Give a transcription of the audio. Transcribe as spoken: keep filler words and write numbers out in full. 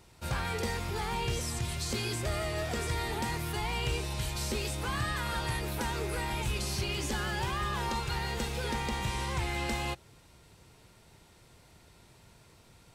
Find a place, she's losing her faith. She's falling from grace. She's all over the place.